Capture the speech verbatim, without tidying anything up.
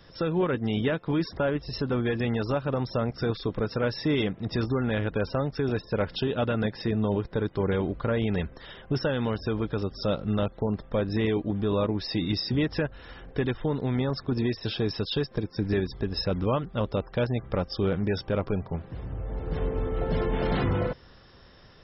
Сагорадні, як вы ставіцеся да ўвядзення захадам санкцыяў супраць Расіі? Ці здольныя гэтыя санкцыі засцерагчы ад анексіі новых тэрыторыяў Украіны? Вы самі можете выказацца на конт падзеяў у Беларусі і свеце. Телефон у Менску двести шестьдесят шесть тридцать девять пятьдесят два. Аўтаадказнік працуе без перапынку.